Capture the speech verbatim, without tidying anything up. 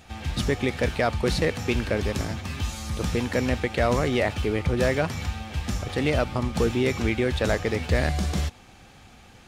इस पर क्लिक करके आपको इसे पिन कर देना है। तो पिन करने पे क्या होगा, ये एक्टिवेट हो जाएगा। और चलिए अब हम कोई भी एक वीडियो चला के देखते हैं।